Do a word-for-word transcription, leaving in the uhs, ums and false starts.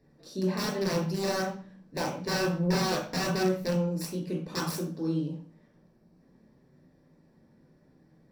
he had an idea that there were other things he could possibly